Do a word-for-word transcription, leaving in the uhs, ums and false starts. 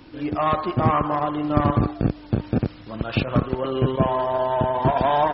سيئات أعمالنا ونشهد أن لا